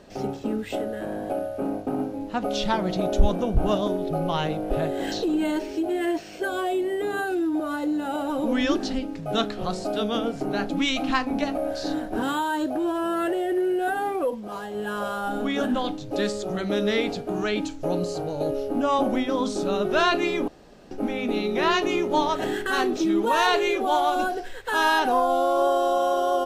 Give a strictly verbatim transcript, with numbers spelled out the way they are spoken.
executioner. Have charity toward the world, my pet. Yes, yes, I know, my love. We'll take the customers that we can get. High born and low, my love. We'll not discriminate great from small. No, we'll serve anyone, meaning anyone, and, and to anyone at all.